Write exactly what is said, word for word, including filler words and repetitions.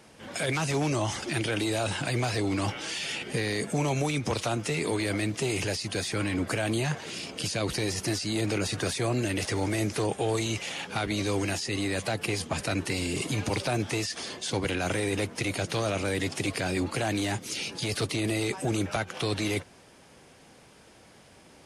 Hay más de uno, en realidad, hay más de uno. Eh, uno muy importante, obviamente, es la situación en Ucrania. Quizá ustedes estén siguiendo la situación en este momento. Hoy ha habido una serie de ataques bastante importantes sobre la red eléctrica, toda la red eléctrica de Ucrania, y esto tiene un impacto directo